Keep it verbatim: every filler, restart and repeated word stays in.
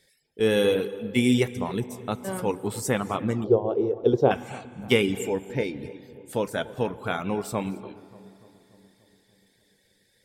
Uh, det är jättevanligt att ja. folk, och så säger de bara, men jag är, eller så här, gay for pay. Folk så här porrstjärnor som